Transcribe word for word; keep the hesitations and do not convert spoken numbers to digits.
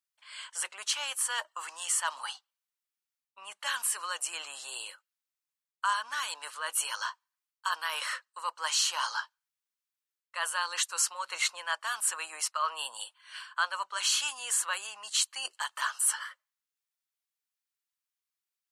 заключается в ней самой. Не танцы владели ею, а она ими владела, она их воплощала. Казалось, что смотришь не на танцы в ее исполнении, а на воплощение своей мечты о танцах.